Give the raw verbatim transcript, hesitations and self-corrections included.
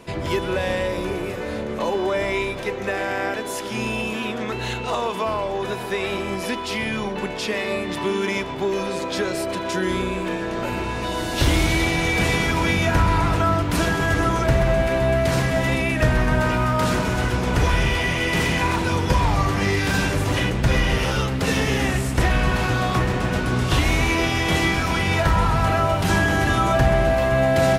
You'd lay awake at night and scheme of all the things that you would change, but it was just a dream.